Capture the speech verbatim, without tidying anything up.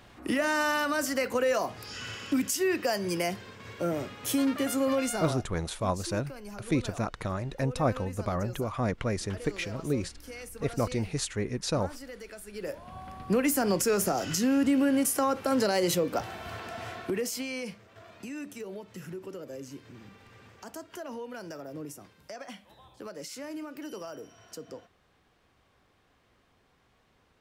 いやーマジでこれよ、宇宙間にね、うん、近鉄ののりさんは As the twins' father said, a feat of that kind entitled the Baron to a high place in fiction at least, if not in history itself. マジででかすぎる。のりさんの強さ十二分に伝わったんじゃないでしょうか。嬉しい。勇気を持って振ることが大事、うん、当たったらホームランだからのりさん。やべ、ちょっと待って、試合に負けるとかある？ちょっと